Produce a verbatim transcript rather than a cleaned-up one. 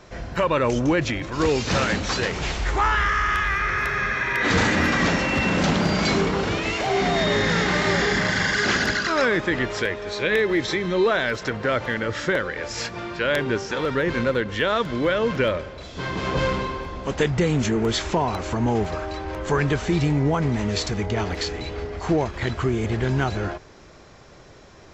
How about a wedgie for old time's sake? I think it's safe to say we've seen the last of Doctor Nefarious. Time to celebrate another job well done. But the danger was far from over. For in defeating one menace to the galaxy, Quark had created another